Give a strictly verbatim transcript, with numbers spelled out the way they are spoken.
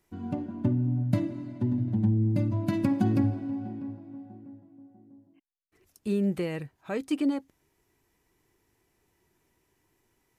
In der heutigen Episode